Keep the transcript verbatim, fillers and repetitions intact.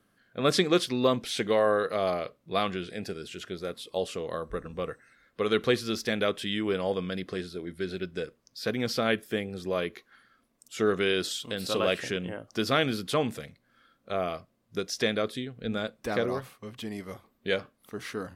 And let's think, let's lump cigar uh, lounges into this, just because that's also our bread and butter. But are there places that stand out to you in all the many places that we've visited that, setting aside things like service and selection, selection yeah. design is its own thing, uh, that stand out to you in that Davidoff category? Of Geneva. Yeah. For sure.